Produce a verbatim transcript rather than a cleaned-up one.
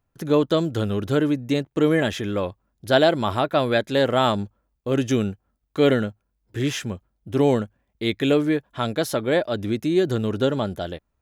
गौतम धनुर्धर विद्येंत प्रवीण आशिल्लो, जाल्यार महाकाव्यांतले राम, अर्जुन, कर्ण, भीष्म, द्रोण, एकलव्य हांकां सगळे अद्वितीय धनुर्धर मानताले.